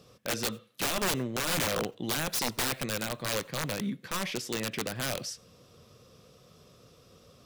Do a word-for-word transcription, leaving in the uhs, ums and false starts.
As a goblin wino lapses back in an alcoholic coma, you cautiously enter the house.